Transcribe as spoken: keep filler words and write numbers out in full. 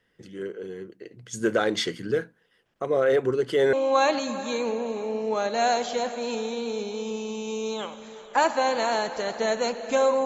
ediliyor. E, bizde de aynı şekilde. Ama e, buradaki en وَلِيٍّ وَلَا شَفِيعٍ أَفَلَا تَتَذَكَّرُونَ